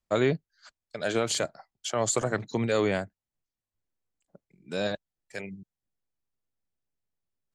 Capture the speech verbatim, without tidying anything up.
عليه. كان اشغال شقه، عشان هو الصراحه كان كوميدي قوي يعني. ده كان